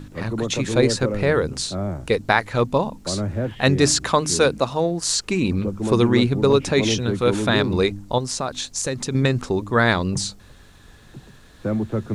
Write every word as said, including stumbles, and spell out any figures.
How could she face her parents, get back her box, and disconcert the whole scheme for the rehabilitation of her family on such sentimental grounds?